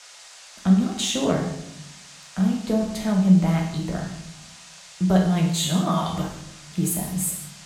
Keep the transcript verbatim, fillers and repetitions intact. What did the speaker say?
I'm not sure. I don't tell him that either. But my job, he says.